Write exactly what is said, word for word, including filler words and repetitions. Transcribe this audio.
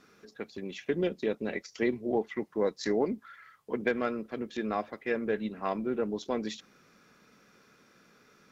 Kräfte nicht findet. Sie hat eine extrem hohe Fluktuation. Und wenn man vernünftigen Nahverkehr in Berlin haben will, dann muss man sich